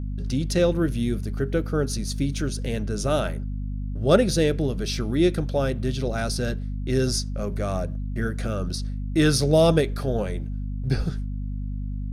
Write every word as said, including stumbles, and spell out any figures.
a detailed review of the cryptocurrency's features and design. One example of a Sharia-compliant digital asset is, oh God, here it comes, Islamic coin.